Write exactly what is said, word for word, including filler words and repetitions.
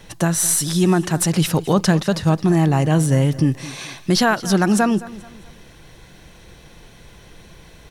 Dass jemand tatsächlich verurteilt wird, hört man ja leider selten. Micha, so langsam